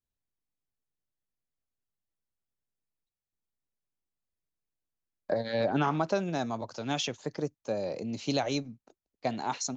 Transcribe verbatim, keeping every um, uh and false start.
آه، انا عامه ما بقتنعش بفكره آه، ان في لعيب كان احسن